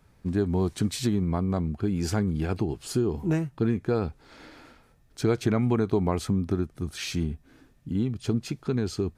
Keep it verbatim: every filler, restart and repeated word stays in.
이제 뭐 정치적인 만남 그 이상 이하도 없어요. 네. 그러니까 제가 지난번에도 말씀드렸듯이 이 정치권에서